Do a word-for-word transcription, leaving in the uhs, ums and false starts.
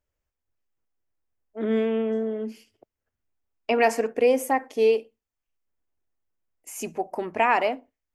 Mm, è una sorpresa che si può comprare?